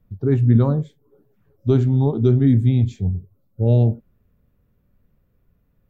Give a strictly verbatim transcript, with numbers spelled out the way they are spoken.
três bilhões. dois mil e vinte, com